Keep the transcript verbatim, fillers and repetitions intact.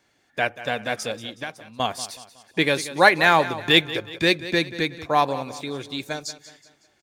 That that that's a that's a must because right now the big the big big big problem on the Steelers defense